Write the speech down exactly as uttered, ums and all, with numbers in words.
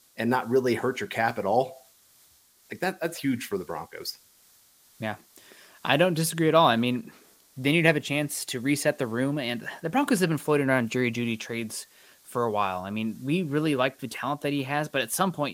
and not really hurt your cap at all. Like that, that's huge for the Broncos. Yeah, I don't disagree at all. I mean, then you'd have a chance to reset the room, and the Broncos have been floating around Jerry Jeudy trades for a while. I mean, we really like the talent that he has, but at some point